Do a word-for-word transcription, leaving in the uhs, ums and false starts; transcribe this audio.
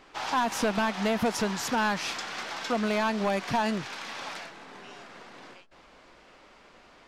That's a magnificent smash from Liang Wei Kang.